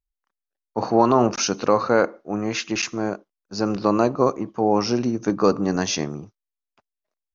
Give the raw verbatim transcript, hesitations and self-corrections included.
"Pochłonąwszy trochę, unieśliśmy zemdlonego i położyli wygodnie na ziemi."